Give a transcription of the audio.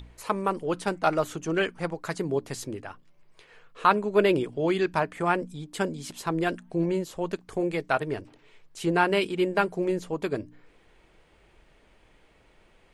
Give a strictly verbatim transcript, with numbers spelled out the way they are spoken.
삼만 오천 달러 수준을 회복하지 못했습니다. 한국은행이 오일 발표한 이천이십삼 년 국민소득 통계에 따르면 지난해 일 인당 국민소득은